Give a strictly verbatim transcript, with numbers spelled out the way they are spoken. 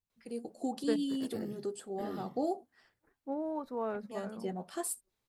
그리고 고기 네네네. 종류도 좋아하고, 오, 좋아요, 아니면 이제 좋아요. 뭐 파스타